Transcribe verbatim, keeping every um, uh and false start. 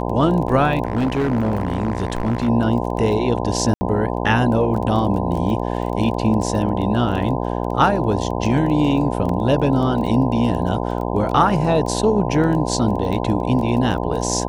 One bright winter morning, the twenty-ninth day of December, Anno Domini, eighteen seventy-nine, I was journeying from Lebanon, Indiana, where I had sojourned Sunday, to Indianapolis.